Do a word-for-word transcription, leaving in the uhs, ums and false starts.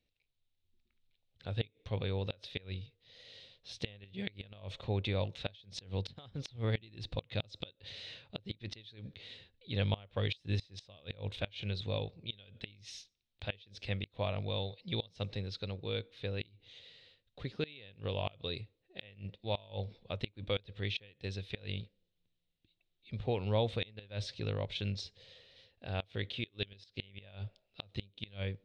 I think probably all that's fairly standard, Yogi. I know I've called you old-fashioned several times already in this podcast, but I think potentially, you know, my approach to this is slightly old-fashioned as well. You know, these patients can be quite unwell, and you want something that's going to work fairly quickly and reliably. And while I think we both appreciate there's a fairly important role for endovascular options uh, for acute limb ischemia, I think, you know,